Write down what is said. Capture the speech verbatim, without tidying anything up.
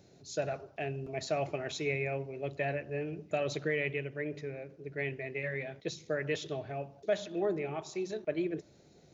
set up, and myself and our C A O, we looked at it and thought it was a great idea to bring to the, the Grand Bend area just for additional help, especially more in the off season, but even